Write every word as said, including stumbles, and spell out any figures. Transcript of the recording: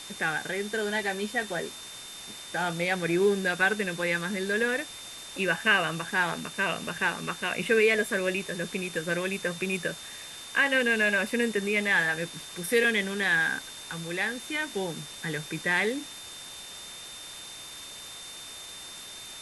estaba dentro de una camilla, cual estaba media moribunda aparte, no podía más del dolor, y bajaban, bajaban, bajaban, bajaban, bajaban, y yo veía los arbolitos, los pinitos, arbolitos, pinitos. Ah, no, no, no, no, yo no entendía nada, me pusieron en una ambulancia, pum, al hospital.